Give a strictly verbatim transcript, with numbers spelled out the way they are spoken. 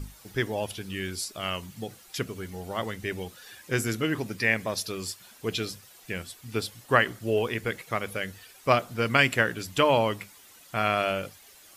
people often use, um, well, typically more right-wing people, is there's a movie called The Dam Busters, which is, you know, this great war epic kind of thing. But the main character's dog uh,